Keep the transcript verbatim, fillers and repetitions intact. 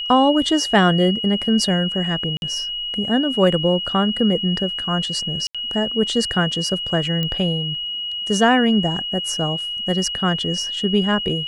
all which is founded in a concern for happiness, the unavoidable concomitant of consciousness, that which is conscious of pleasure and pain, desiring that that self that is conscious should be happy.